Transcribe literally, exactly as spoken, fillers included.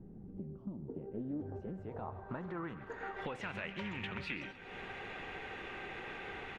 点 com 点 a u 简写稿 Mandarin 或下载应用程序。